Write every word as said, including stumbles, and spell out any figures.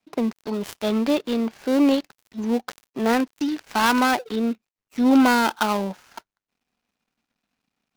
Lebensumstände in Phoenix wuchs Nancy Farmer in Yuma auf.